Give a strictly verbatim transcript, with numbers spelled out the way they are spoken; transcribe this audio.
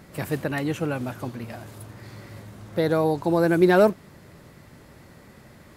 que afectan a ellos son las más complicadas. Pero como denominador